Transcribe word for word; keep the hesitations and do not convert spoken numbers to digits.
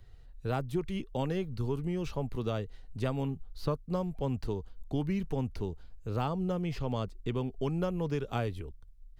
রাজ্যটি অনেক ধর্মীয় সম্প্রদায়, যেমন সতনামপন্থ, কবিরপন্থ, রামনামী সমাজ এবং অন্যান্যদের আয়োজক।